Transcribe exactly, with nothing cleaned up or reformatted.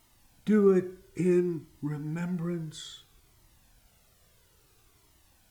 Do it in remembrance